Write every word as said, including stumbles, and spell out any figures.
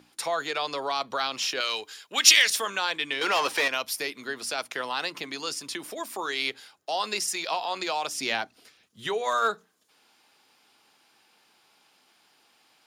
Target on the Rob Brown Show, which airs from nine to noon on the Fan Upstate in Greenville, South Carolina, and can be listened to for free on the C- on the Odyssey app. Your